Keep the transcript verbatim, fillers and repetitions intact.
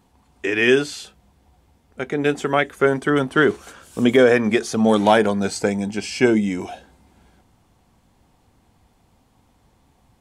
it is a condenser microphone through and through. Let me go ahead and get some more light on this thing and just show you.